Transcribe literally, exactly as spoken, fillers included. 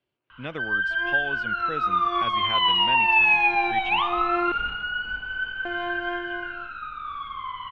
In other words, Paul is imprisoned, as he had been many times for preaching.